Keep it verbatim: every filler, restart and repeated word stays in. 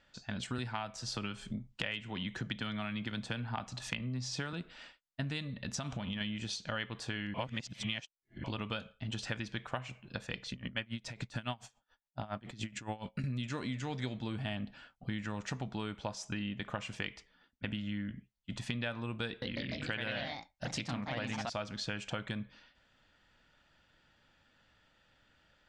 and it's really hard to sort of gauge what you could be doing on any given turn, hard to defend necessarily. And then at some point, you know, you just are able to message a little bit and just have these big crush effects. You know, maybe you take a turn off uh, because you draw you draw you draw the all blue hand, or you draw a triple blue plus the the crush effect. Maybe you you defend out a little bit, you create a, a tectonic plating, a seismic surge token.